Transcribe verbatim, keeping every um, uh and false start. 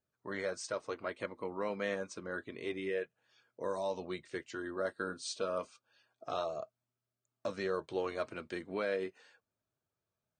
where you had stuff like My Chemical Romance, American Idiot, or all the Weak Victory Records stuff, uh, of the era blowing up in a big way.